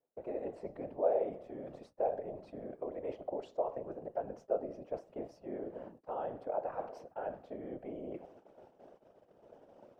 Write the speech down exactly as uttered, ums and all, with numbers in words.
like it's a good way to, to step into a litigation course starting with independent studies. It just gives you time to adapt and to be